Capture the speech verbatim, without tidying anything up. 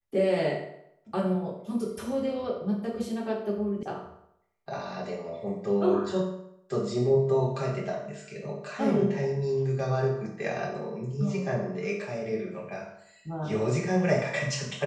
で、あの、本当遠出を全くしなかったゴールでした。ああ、でも本当、ちょっと地元帰ってたんですけど、うん、帰るタイミングが悪くて、あの、2うん。時間で帰れるのがまあ、よじかんぐらいかかっちゃった